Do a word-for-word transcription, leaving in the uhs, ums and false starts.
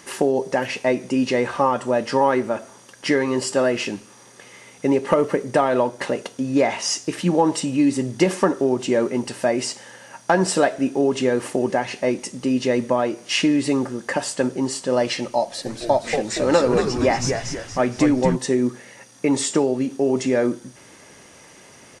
four dash eight D J hardware driver during installation. In the appropriate dialog, click Yes. If you want to use a different audio interface, unselect the Audio four dash eight D J by choosing the Custom Installation option. option. So in other words, yes, I do want to install the audio